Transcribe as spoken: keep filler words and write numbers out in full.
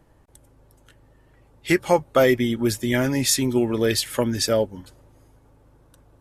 "Hip Hop Baby" was the only single released from this album.